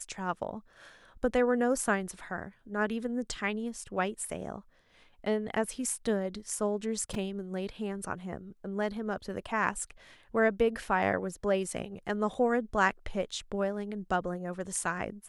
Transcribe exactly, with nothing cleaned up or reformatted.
travel, but there were no signs of her, not even the tiniest white sail. And as he stood, soldiers came and laid hands on him and led him up to the cask, where a big fire was blazing and the horrid black pitch boiling and bubbling over the sides.